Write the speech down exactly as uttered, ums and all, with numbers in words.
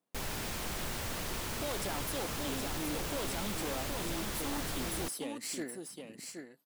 获奖作品与获奖者以粗体字显示。